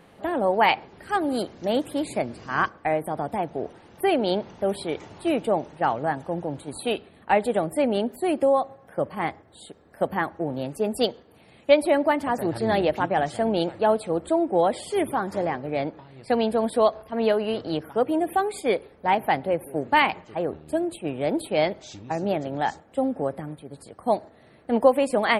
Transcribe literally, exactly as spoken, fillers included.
大楼外抗议媒体审查而遭到逮捕，罪名都是聚众扰乱公共秩序，而这种罪名最多可判可判五年监禁。人权观察组织呢也发表了声明，要求中国释放这两个人。声明中说，他们由于以和平的方式来反对腐败，还有争取人权，而面临了中国当局的指控。那么郭飞雄案